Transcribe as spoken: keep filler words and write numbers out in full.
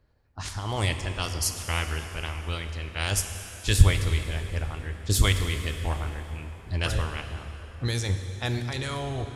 I'm only at ten thousand subscribers, but I'm willing to invest. Just wait till we hit, hit one hundred. Just wait till we hit four hundred, and, and that's right. where we're at now. Amazing. And I know